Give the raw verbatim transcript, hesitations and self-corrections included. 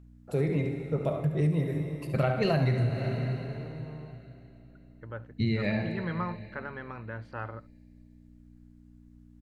Atau ini ke ini keterampilan gitu. Hebat. Iya. Sepertinya memang karena memang dasar